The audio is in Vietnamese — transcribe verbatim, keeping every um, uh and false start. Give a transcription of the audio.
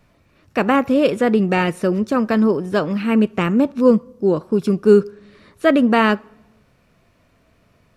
Cả ba thế hệ gia đình bà sống trong căn hộ rộng hai mươi tám mét vuông của khu chung cư. Gia đình bà